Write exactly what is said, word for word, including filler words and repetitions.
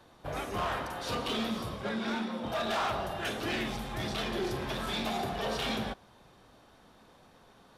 So please believe Allah and please these niggas and these